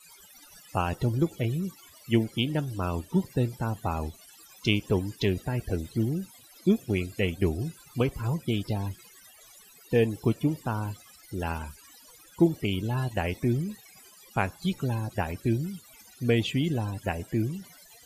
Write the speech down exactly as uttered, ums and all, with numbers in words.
Và trong lúc ấy, dùng chỉ năm màu vuốt tên ta vào, trì tụng trừ tai thần chúa, ước nguyện đầy đủ mới tháo dây ra. Tên của chúng ta là Cung Tỳ La Đại Tướng, Phạt Chiết La Đại Tướng, Mê Súy La Đại Tướng,